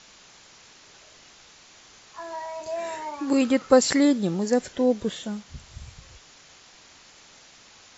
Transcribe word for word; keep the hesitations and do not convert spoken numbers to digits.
выйдет последним из автобуса